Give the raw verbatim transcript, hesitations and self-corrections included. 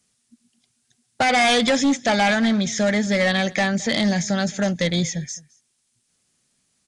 Para ello se instalaron emisores de gran alcance en las zonas fronterizas.